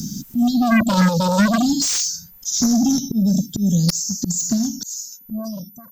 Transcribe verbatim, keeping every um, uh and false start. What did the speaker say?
Una ventana de l'obres sobre obertures d'escacs,